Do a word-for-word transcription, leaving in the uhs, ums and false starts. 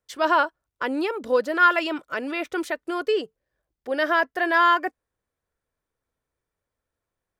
श्वः अन्यं भोजनालयम् अन्वेष्टुं शक्नोति, पुनः अत्र न आगच्छतु।